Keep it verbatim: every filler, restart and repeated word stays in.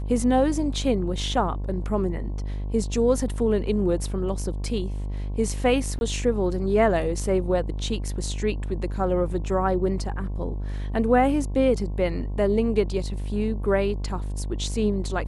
His nose and chin were sharp and prominent, his jaws had fallen inwards from loss of teeth, his face was shriveled and yellow save where the cheeks were streaked with the colour of a dry winter apple, and where his beard had been there lingered yet a few grey tufts which seemed like